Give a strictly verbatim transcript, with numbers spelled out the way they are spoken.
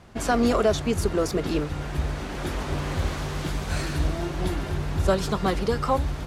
Samir, oder spielst du bloß mit ihm? Soll ich noch mal wiederkommen?